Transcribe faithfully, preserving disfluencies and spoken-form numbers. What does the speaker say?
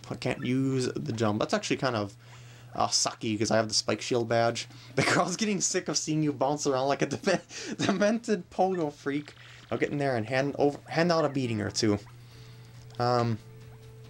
I can't use the jump. That's actually kind of uh, sucky, because I have the Spike Shield badge. The girl's getting sick of seeing you bounce around like a de demented pogo freak. I'll get in there and hand over, hand out a beating or two. Um,